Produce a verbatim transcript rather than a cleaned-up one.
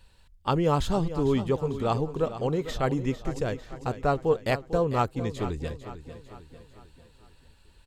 আমি আশাহত হই যখন গ্রাহকরা অনেক শাড়ি দেখতে চায় আর তারপর একটাও না কিনে চলে যায়।